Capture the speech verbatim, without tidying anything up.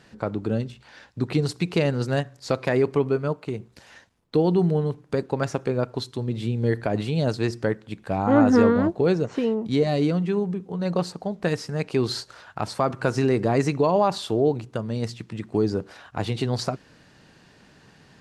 mercado grande do que nos pequenos, né? Só que aí o problema é o quê? Todo mundo pe- começa a pegar costume de ir em mercadinho, às vezes perto de casa e alguma Uhum, coisa, sim. e é aí onde o, bi- o negócio acontece, né? Que os, as fábricas ilegais, igual o açougue também, esse tipo de coisa, a gente não sabe